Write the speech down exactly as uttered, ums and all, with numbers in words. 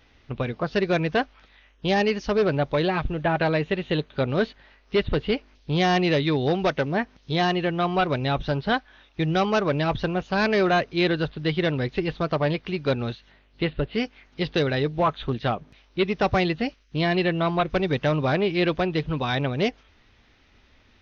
हुनु पर्यो। कसरी गर्ने त? यहाँनिर सबैभन्दा पहिला आफ्नो डाटालाई यसरी सिलेक्ट गर्नुहोस्। त्यसपछि यहाँनिर यो होम बटनमा यहाँनिर नम्बर भन्ने अप्सन छ। यो नम्बर भन्ने अप्सनमा सानो एउटा एरो जस्तो देखिरहनु भएको छ, यसमा तपाईले क्लिक गर्नुहोस्। त्यसपछि यस्तो एउटा यो बक्स खुल्छ। यदि तपाईले चाहिँ यहाँनिर नम्बर पनि भेटाउनु भयो भने, एरो पनि देख्नु भएन भने